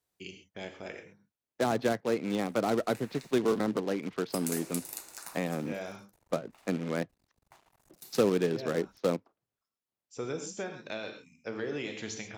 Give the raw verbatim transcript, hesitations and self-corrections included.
Jack Layton. Yeah, Jack Layton, yeah, but I, I particularly remember Layton for some reason. And yeah. But anyway, so it is, yeah. Right? So So this has been a, a really interesting